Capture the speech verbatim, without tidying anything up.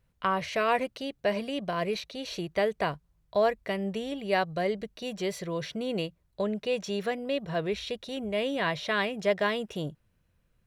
आषाढ़ की पहली बारिश की शीतलता, और कंदील या बल्ब की जिस रोशनी ने, उनके जीवन में भविष्य की नई आशाएं जगाई थीं।